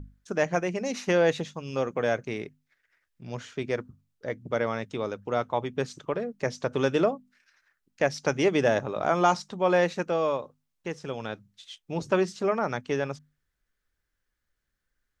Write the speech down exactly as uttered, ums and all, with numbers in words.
তো দেখা দেখি নেই, সেও এসে সুন্দর করে আর কি মুশফিকের একবারে মানে কি বলে পুরা কপি পেস্ট করে ক্যাচটা তুলে দিল, ক্যাচটা দিয়ে বিদায় হলো। আর লাস্ট বলে এসে তো কে ছিল মনে হয়, মুস্তাফিজ ছিল না, না কে যেন